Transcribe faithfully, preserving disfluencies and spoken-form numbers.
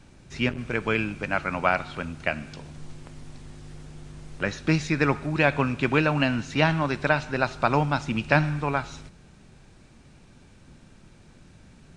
siempre vuelven a renovar su encanto. La especie de locura con que vuela un anciano detrás de las palomas imitándolas